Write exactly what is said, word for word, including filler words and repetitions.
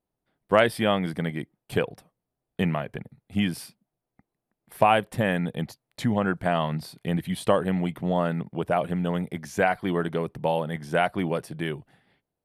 Bryce Young is going to get killed, in my opinion. He's five ten and two hundred pounds, and if you start him week one without him knowing exactly where to go with the ball and exactly what to do,